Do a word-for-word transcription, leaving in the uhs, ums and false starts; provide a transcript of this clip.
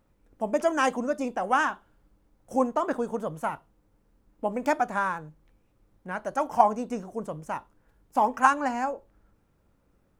ผมเป็นเจ้านายคุณก็จริงแต่ว่าคุณต้องไปคุยคุณสมศักดิ์ผมเป็นแค่ประธานนะแต่เจ้าของจริงๆคือคุณสมศักดิ์สองครั้งแล้ว